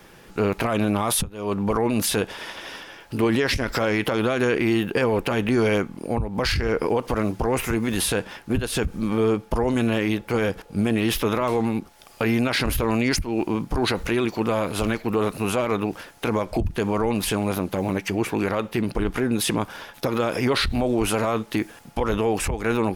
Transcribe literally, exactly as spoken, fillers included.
trajne nasade od borovnice do lješnjaka i tako dalje i evo taj dio je ono baš je otvoren prostor i vidi se, vide se promjene i to je meni isto drago i našem stanovništvu pruža priliku da za neku dodatnu zaradu treba kupiti te borovnice ili ne znam tamo neke usluge raditi tim poljoprivrednicima, tako da još mogu zaraditi pored ovog svog redovnog